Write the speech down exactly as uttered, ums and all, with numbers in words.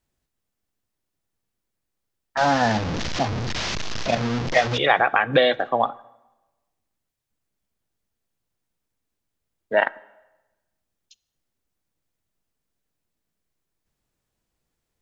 À, em em nghĩ là đáp án D phải không ạ? Dạ.